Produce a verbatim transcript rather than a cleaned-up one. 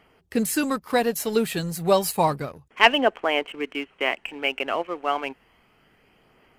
Consumer Credit Solutions, Wells Fargo. Having a plan to reduce debt can make an overwhelming